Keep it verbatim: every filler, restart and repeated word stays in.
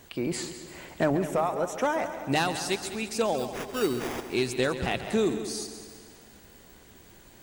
geese, and we thought, let's try it. Now six weeks old, Fruit is their pet goose.